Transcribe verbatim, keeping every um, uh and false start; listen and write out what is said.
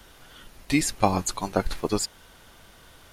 These parts conduct photosynthesis.